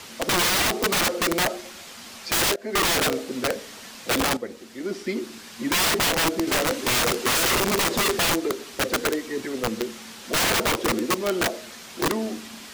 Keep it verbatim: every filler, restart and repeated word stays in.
അപ്പൊ നമുക്ക് നടക്കുന്ന ചരക്കുഗതാഗതത്തിന്റെ എല്ലാം പഠിക്കും. ഇത് സി ഇതേ ഫോർമാലിറ്റീസാണ്. കുറച്ച് പൗണ്ട് പച്ചക്കറി കയറ്റുന്നുണ്ട്, വളരെ കുറച്ചുള്ളൂ. ഇതൊന്നുമല്ല, ഒരു